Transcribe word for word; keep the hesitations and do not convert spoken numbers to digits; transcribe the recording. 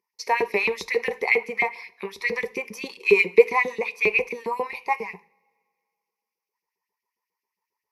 تشتغل، فهي مش تقدر تأدّي ده، فمش تقدر تدّي آآ بيتها الاحتياجات اللي هو محتاجها.